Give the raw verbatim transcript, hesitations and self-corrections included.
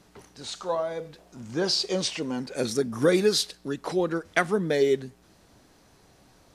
described this instrument as the greatest recorder ever made